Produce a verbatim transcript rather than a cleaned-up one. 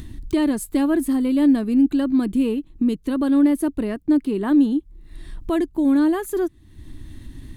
त्या रस्त्यावर झालेल्या नवीन क्लबमध्ये मित्र बनवण्याचा प्रयत्न केला मी, पण कोणालाच र